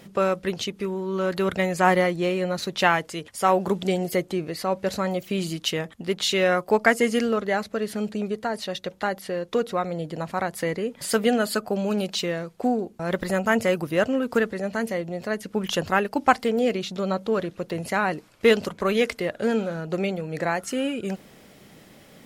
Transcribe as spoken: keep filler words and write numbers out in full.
pe principiul de organizare a ei în asociații sau grup de inițiative sau persoane fizice. Deci, cu ocazia zilelor diasporei sunt invitați și așteptați toți oamenii din afara țării să vină să comunice cu reprezentanții ai guvernului, cu reprezentanții ai administrației publice centrale, cu partenerii și donatorii potențiali pentru proiecte în domeniul migrației.